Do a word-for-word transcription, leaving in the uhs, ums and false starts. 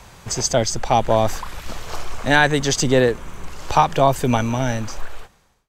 Once it starts to pop off. And I think just to get it popped off in my mind,